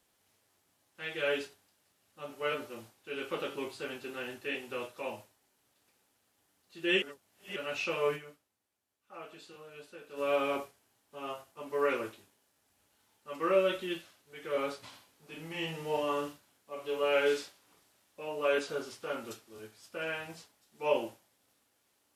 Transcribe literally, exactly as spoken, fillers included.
Hi guys, and welcome to the Photoclub seventeen nineteen dot com. Today I'm going to show you how to set up uh, umbrella kit. Umbrella kit because the main one of the lights, all lights has a standard like stands, bulb.